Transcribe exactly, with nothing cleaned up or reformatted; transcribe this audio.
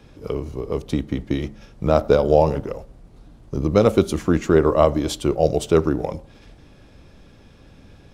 of, of T P P not that long ago. The benefits of free trade are obvious to almost everyone.